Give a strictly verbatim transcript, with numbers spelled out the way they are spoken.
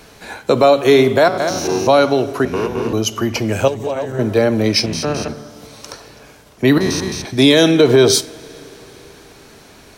about a Baptist Bible preacher who was preaching a hellfire and damnation sermon. And he reached the end of his